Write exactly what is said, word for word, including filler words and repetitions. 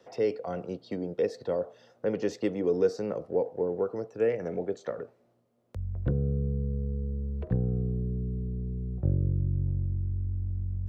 take on EQing bass guitar. Let me just give you a listen of what we're working with today, and then we'll get started.